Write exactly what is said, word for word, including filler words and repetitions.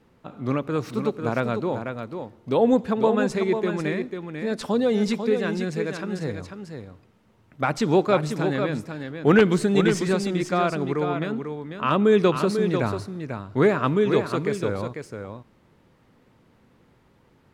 눈앞에서 후두둑 날아가도, 날아가도 너무 평범한 새이기 때문에, 때문에 그냥 전혀 인식되지 않는 새가 참새예요. 참새예요. 마치 무엇과 마치 비슷하냐면, 비슷하냐면 오늘 무슨 일 있으셨습니까? 라고 물어보면, 물어보면 아무 일도 없었습니다. 아무 일도 없었습니다. 왜 아무 일도 왜 없었겠어요? 아무 일도 없었겠어요?